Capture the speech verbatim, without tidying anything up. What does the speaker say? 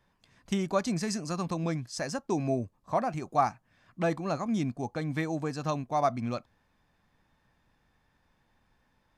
thì quá trình xây dựng giao thông thông minh sẽ rất tù mù, khó đạt hiệu quả. Đây cũng là góc nhìn của kênh vê o vê Giao thông qua bài bình luận.